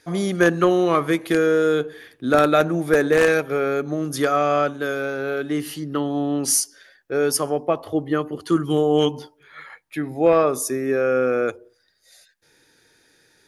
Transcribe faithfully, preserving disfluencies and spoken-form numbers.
Mis maintenant avec euh, la, la nouvelle ère euh, mondiale, euh, les finances, euh, ça va pas trop bien pour tout le monde. Tu vois, c'est euh,